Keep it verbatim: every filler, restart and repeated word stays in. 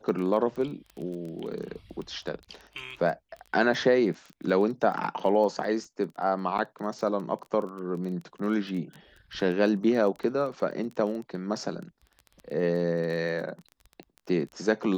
اللارافيل و... وتشتغل. مم. فانا شايف لو انت ع- خلاص عايز تبقى معاك مثلا اكتر من تكنولوجي شغال بيها وكده، فانت ممكن مثلا آه، ت- تذاكر